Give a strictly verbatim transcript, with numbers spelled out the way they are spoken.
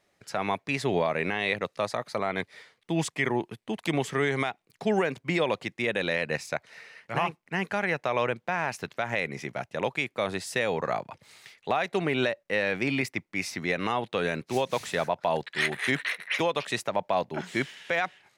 saamaan pisuaari. Näin ehdottaa saksalainen tuskiru, tutkimusryhmä Current Biology-tiedelehdessä. Näin, näin karjatalouden päästöt vähenisivät ja logiikka on siis seuraava. Laitumille eh, villisti pissivien nautojen tuotoksia vapautuu typ, tuotoksista vapautuu typpeä.